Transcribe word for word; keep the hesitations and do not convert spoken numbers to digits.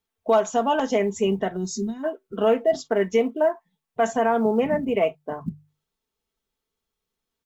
qualsevol agència internacional, Reuters, per exemple, passarà el moment en directe.